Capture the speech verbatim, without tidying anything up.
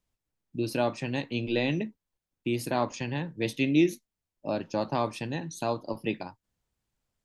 दूसरा ऑप्शन है इंग्लैंड, तीसरा ऑप्शन है वेस्ट इंडीज और चौथा ऑप्शन है साउथ अफ्रीका।